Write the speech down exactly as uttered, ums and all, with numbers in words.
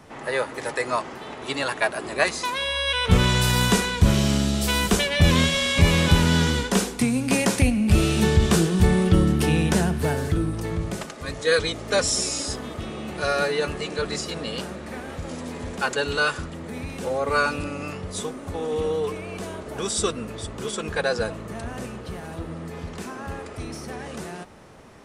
Ayo kita tengok. Inilah keadaannya guys. Tinggi-tinggi Gunung Kinabalu. Mayoritas uh, yang tinggal di sini adalah orang suku dusun, dusun Kadazan.